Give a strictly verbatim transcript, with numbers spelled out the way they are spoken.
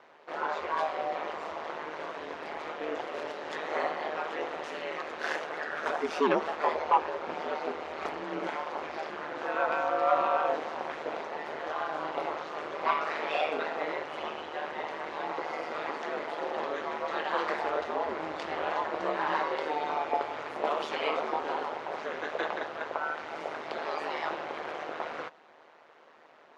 Ici, non?